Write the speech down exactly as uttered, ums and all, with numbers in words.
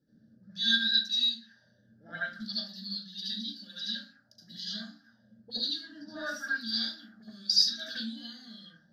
bien adapté à la plupart des modes mécaniques, on va dire, déjà. Au niveau du poids, ça y va, euh, c'est pas très lourd, hein.